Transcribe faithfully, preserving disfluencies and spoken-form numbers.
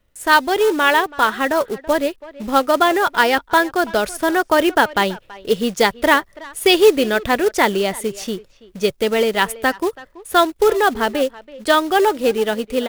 ସାବରିମାଳା ପାହାଡ଼ ଉପରେ ଭଗବାନ ଆୟାପ୍ପାଙ୍କ ଦର୍ଶନ କରିବା ପାଇଁ ଏହି ଯାତ୍ରା ସେହି ଦିନଠାରୁ ଚାଲି ଆସିଛି, ଯେତେବେଳେ ରାସ୍ତାକୁ ସମ୍ପୂର୍ଣ୍ଣ ଭାବେ ଜଙ୍ଗଲ ଘେରି ରହିଥିଲା।